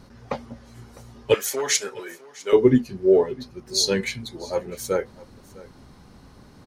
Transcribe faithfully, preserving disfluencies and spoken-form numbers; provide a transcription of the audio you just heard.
Unfortunately, nobody can warrant that the sanctions will have an effect.